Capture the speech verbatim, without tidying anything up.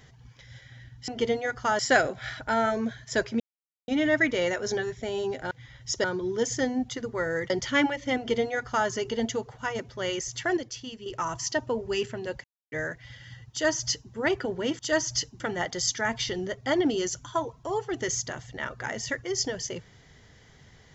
So get in your closet. So, um, so communion every day. That was another thing. Um, um, listen to the Word, spend time with Him. Get in your closet. Get into a quiet place. Turn the T V off. Step away from the computer. Just break away just from that distraction. The enemy is all over this stuff now, guys. There is no safe.